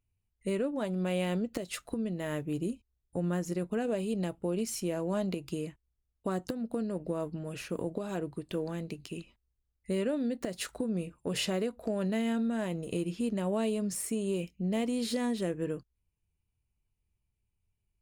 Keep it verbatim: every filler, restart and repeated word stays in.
Rero bwanyuma ya mita kikumi n'abiri omazire kuraba hii na polisi ya Wandegeya, kwata omukono gwa bumosho ogwa haruguto Wandegeya. Rero mu mita kikumi oshare koona y'amaani eri hii na Y M C A nari ijanjabiro.